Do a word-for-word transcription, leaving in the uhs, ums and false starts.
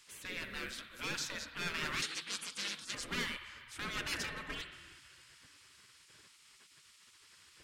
seeing those verses earlier on. It's me, throw your net in the ring.